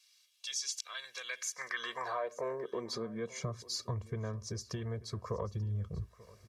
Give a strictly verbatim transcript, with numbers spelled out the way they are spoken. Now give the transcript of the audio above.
Dies ist eine der letzten Gelegenheiten, unsere Wirtschafts- und Finanzsysteme zu koordinieren.